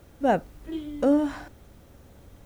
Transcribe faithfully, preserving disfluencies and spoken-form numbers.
แบบเออ